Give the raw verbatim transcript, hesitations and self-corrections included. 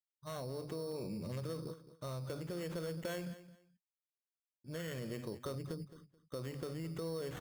हाँ वो तो मतलब कभी कभी ऐसा लगता है। नहीं नहीं नहीं, देखो कभी कभी कभी कभी तो